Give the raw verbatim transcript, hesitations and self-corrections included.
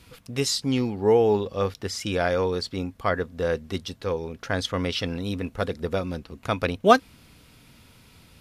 this new role of the C I O as being part of the digital transformation and even product development of a company, what